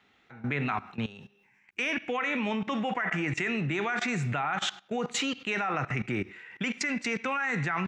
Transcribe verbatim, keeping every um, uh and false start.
থাকবেন আপনি। এরপরে মন্তব্য পাঠিয়েছেন দেবাশিস দাস কোচি কেরালা থেকে, লিখছেন চেতনায় জাম